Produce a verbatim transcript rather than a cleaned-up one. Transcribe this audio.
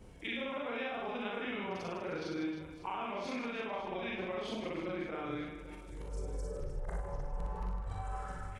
இதோட கல்யாணம் வந்து நன்றி விமர்சனம் கிடைச்சது. ஆனா வசூல் பார்க்கும்போது இந்த படம் சூப்பர் இருக்கிறது.